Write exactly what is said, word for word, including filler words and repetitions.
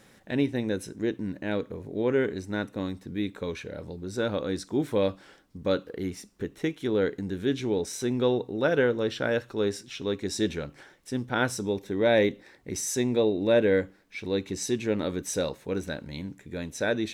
anything that's written out of order is not going to be kosher. But a particular individual single letter, it's impossible to write a single letter of itself. What does that mean?